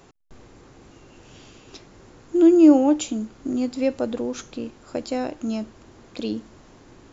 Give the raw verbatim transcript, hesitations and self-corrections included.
ну не очень мне две подружки хотя нет три